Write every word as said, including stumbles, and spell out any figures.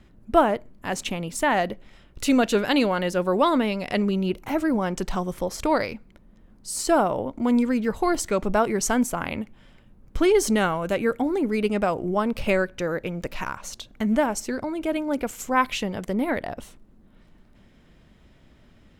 But, as Chani said, too much of anyone is overwhelming and we need everyone to tell the full story. So, when you read your horoscope about your sun sign, please know that you're only reading about one character in the cast, and thus you're only getting like a fraction of the narrative.